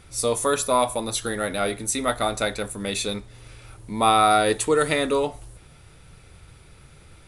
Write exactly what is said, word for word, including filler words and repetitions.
So first off, on the screen right now, you can see my contact information, my Twitter handle,